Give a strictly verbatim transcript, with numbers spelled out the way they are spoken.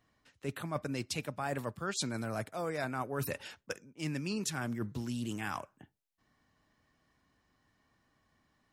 they come up and they take a bite of a person and they're like, oh yeah, not worth it. But in the meantime, you're bleeding out.